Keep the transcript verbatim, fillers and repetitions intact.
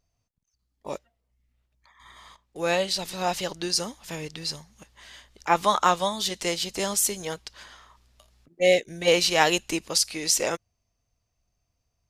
Ouais, ouais, ça va ça va faire deux ans. Ça fait deux ans. Ouais. Avant, avant, j'étais, j'étais enseignante, mais, mais j'ai arrêté parce que c'est un